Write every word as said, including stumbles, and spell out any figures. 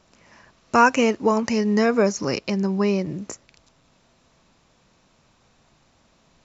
Bucket waited nervously in the wind.